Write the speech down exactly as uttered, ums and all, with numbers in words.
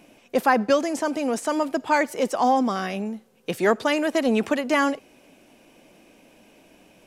If I'm building something with some of the parts, it's all mine. If you're playing with it and you put it down,